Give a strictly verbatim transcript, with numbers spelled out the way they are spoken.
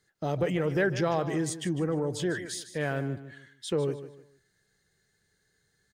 Uh, but, you know, their job is to win a World Series. And so